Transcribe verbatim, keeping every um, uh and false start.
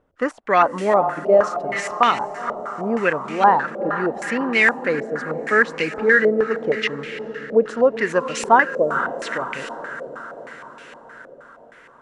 This brought more of the guests to the spot, and you would have laughed could you have seen their faces when first they peered into the kitchen, which looked as if a cyclone had struck it.